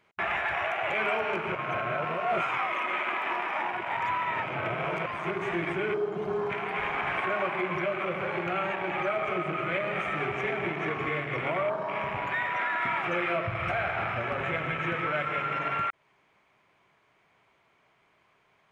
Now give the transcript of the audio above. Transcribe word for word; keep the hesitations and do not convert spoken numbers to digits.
In overtime, sixty-two. Seventeen Delta fifty-nine. The Gauchos advance to the championship game tomorrow, setting up half of our championship bracket.